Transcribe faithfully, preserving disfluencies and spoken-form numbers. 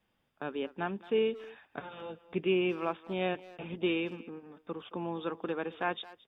Vietnamci, kdy vlastně tehdy v průzkumu z roku devadesát čtyři